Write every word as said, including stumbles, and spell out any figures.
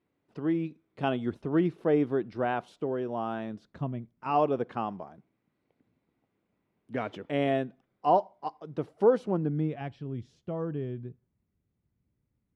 three kind of your three favorite draft storylines coming out of the combine. Gotcha. And I'll, I'll, the first one to me actually started